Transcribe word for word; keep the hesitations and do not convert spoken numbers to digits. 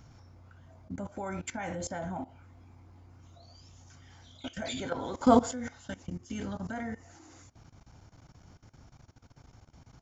before you try this at home. I'll try to get a little closer so I can see it a little better.